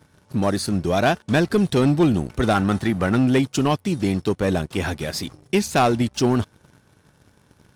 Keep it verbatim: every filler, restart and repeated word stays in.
Morrison ਦੁਆਰਾ Malcolm ਟਰਨਬੁਲ ਨੂੰ ਪ੍ਰਧਾਨ ਮੰਤਰੀ ਬਣਨ ਲਈ ਚੁਣੌਤੀ ਦੇਣ ਤੋਂ ਪਹਿਲਾਂ ਕਿਹਾ ਗਿਆ ਸੀ। ਇਸ ਸਾਲ ਦੀ ਚੋਣ